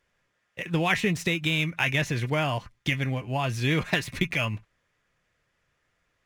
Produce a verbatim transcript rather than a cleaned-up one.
the Washington State game, I guess, as well, given what Wazoo has become.